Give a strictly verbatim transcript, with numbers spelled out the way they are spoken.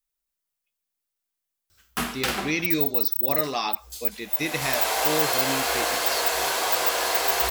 Their radio was waterlogged, but they did have four homing pigeons.